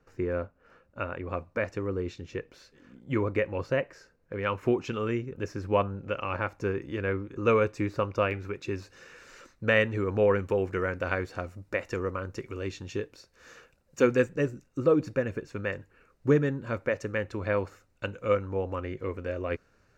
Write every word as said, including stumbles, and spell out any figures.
healthier, uh, you'll have better relationships, you'll get more sex. I mean, unfortunately, this is one that I have to, you know, lower to sometimes, which is men who are more involved around the house have better romantic relationships. So there's there's loads of benefits for men. Women have better mental health and earn more money over their life.